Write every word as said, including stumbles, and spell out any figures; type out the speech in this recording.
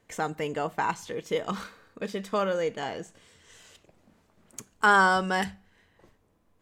something go faster too, which it totally does. Um,